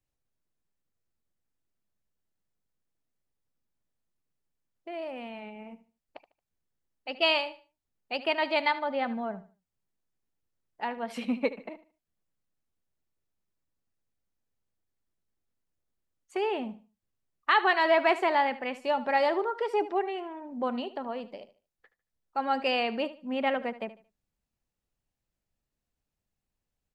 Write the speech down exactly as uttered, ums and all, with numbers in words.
Sí. Es que, es que nos llenamos de amor, algo así. Sí. Ah, bueno, debe ser la depresión, pero hay algunos que se ponen bonitos, oíste. Como que, vi- mira lo que te...